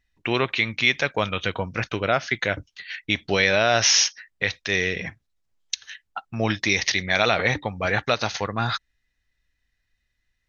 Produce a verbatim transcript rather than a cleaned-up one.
Futuro, quién quita cuando te compres tu gráfica y puedas este, multi-streamear a la vez con varias plataformas